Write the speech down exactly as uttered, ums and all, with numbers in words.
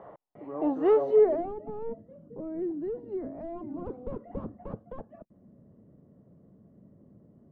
Is this your elbow? Or is this your elbow?